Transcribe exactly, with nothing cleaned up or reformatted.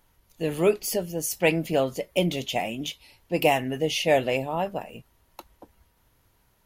The routes of the Springfield interchange began with the Shirley Highway.